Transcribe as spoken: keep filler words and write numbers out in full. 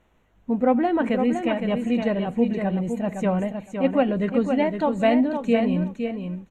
Un problema che rischia di affliggere la pubblica amministrazione è quello del cosiddetto vendor tie-in.